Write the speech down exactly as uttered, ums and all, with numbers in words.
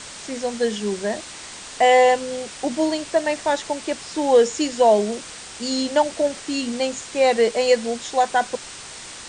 precisam de ajuda. Um, o bullying também faz com que a pessoa se isole e não confie nem sequer em adultos, lá está,